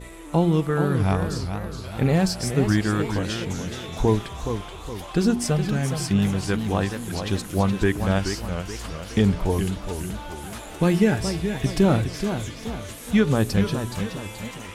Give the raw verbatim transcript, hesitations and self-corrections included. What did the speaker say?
all over her house, and asks the reader a question. Quote, does it sometimes seem as if life is just one big mess? End quote. Why, yes, it does. You have my attention.